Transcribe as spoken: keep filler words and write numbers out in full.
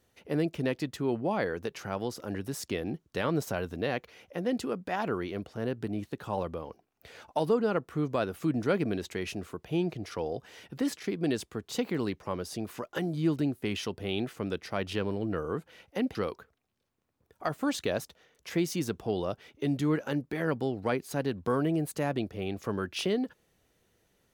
and then connected to a wire that travels under the skin, down the side of the neck, and then to a battery implanted beneath the collarbone. Although not approved by the Food and Drug Administration for pain control, this treatment is particularly promising for unyielding facial pain from the trigeminal nerve and stroke. Our first guest, Tracy Zappola, endured unbearable right-sided burning and stabbing pain from her chin